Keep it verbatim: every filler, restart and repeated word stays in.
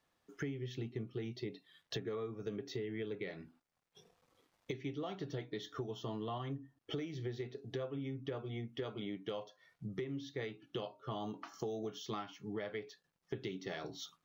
previously completed to go over the material again. If you'd like to take this course online, please visit www dot bimscape dot com forward slash Revit for details.